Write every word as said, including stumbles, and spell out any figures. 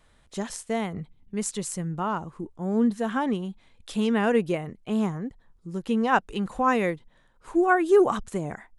Just then, Mister Simba, who owned the honey, came out again and, looking up, inquired, "Who are you up there?"